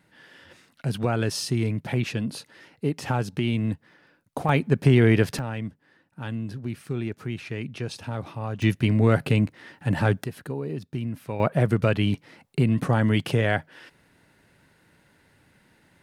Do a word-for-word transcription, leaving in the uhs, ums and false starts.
as well as seeing patients. It has been quite the period of time, and we fully appreciate just how hard you've been working and how difficult it has been for everybody in primary care.